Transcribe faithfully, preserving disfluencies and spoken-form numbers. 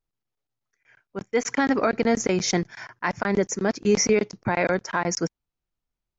With this kind of organization, I find it's much easier to prioritize with